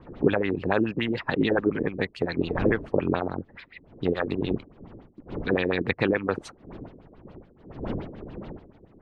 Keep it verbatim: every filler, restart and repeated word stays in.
قليل. هل دي حقيقة بما إنك يعني عارف، ولا يعني آه، ده كلام بس؟